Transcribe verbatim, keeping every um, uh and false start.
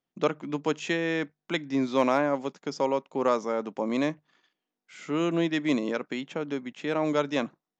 Doar că după ce plec din zona aia, văd că s-au luat cu raza aia după mine și nu-i de bine. Iar pe aici, de obicei, era un gardian.